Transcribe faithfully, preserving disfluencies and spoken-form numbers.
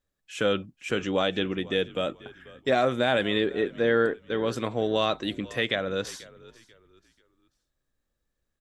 showed showed you why he did what he did. But yeah, other than that, I mean, it, it there there wasn't a whole lot that you can take out of this.